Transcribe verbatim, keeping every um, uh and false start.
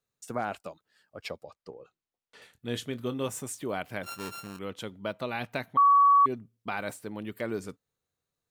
Ezt vártam a csapattól. Na és mit gondolsz a Stuart Hemsworthről? Csak betalálták már, bár ezt én mondjuk előző